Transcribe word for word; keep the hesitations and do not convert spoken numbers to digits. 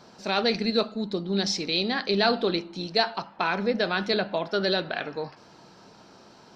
Strada il grido acuto d'una sirena e l'auto lettiga apparve davanti alla porta dell'albergo.